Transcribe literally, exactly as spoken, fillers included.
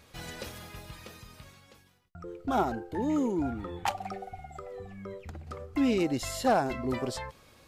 Mantul. Wih, bisa bloopers.